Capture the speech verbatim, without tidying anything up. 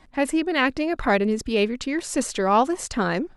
Has he been acting a part in his behavior to your sister all this time?